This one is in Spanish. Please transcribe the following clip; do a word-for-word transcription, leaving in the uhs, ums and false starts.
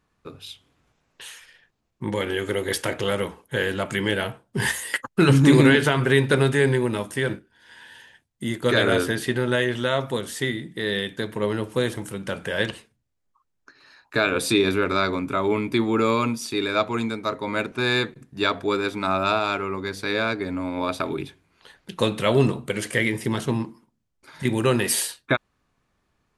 Dos. Bueno, yo creo que está claro. Eh, la primera. Los tiburones hambrientos no tienen ninguna opción. Y con el Claro, asesino en la isla, pues sí, eh, te, por lo menos puedes enfrentarte a él. claro, sí, es verdad. Contra un tiburón, si le da por intentar comerte, ya puedes nadar o lo que sea, que no vas a huir. Contra uno, pero es que ahí encima son tiburones.